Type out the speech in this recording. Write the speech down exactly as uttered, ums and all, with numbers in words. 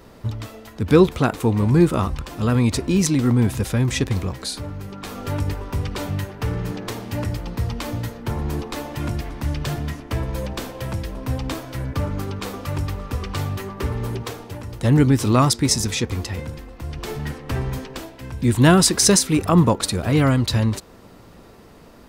The build platform will move up, allowing you to easily remove the foam shipping blocks. Then remove the last pieces of shipping tape. You've now successfully unboxed your A R M ten